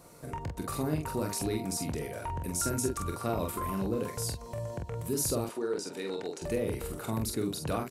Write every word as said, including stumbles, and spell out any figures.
The client collects latency data and sends it to the cloud for analytics. This software is available today for CommScope's Doc